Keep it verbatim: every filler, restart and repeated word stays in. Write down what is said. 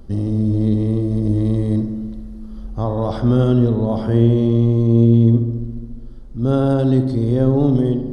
الرحمن الرحيم مالك يوم